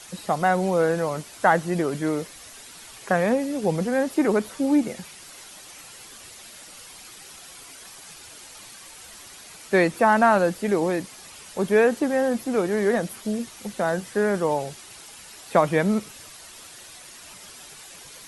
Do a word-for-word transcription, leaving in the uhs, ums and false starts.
小麦木的那种大鸡柳就感觉我们这边的鸡柳会粗一点。对，加拿大的鸡柳会，我觉得这边的鸡柳就是有点粗，我喜欢吃那种小学